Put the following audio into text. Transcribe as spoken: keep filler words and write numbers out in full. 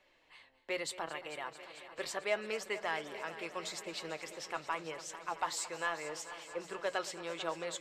Pere Esparreguera, per saber amb més detall en què consisteixen aquestes campanyes apassionades, hem trucat al senyor Jaume